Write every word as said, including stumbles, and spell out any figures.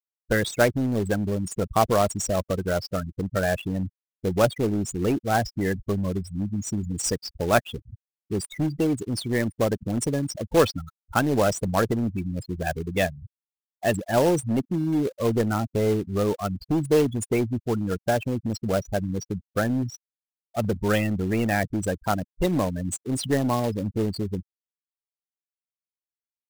bear a striking resemblance to the paparazzi-style photograph starring Kim Kardashian that West released late last year to promote its Yeezy Season six collection. Was Tuesday's Instagram flood a coincidence? Of course not. Kanye West, the marketing genius, was at it again. As Elle's Nikki Oganake wrote on Tuesday, just days before New York Fashion Week, Mister West had enlisted friends of the brand to reenact these iconic Kim moments. Instagram models, influencers, and